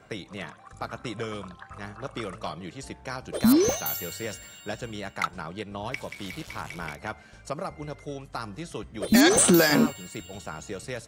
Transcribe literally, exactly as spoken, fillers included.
ติเนี่ยปกติเดิมนะเมื่อปีก่อนๆมันอยู่ที่ สิบเก้าจุดเก้า องศาเซลเซียสและจะมีอากาศหนาวเย็นน้อยกว่าปีที่ผ่านมาครับสำหรับอุณหภูมิต่ำที่สุดอยู่ที่ เก้าถึงสิบ องศาเซลเซียส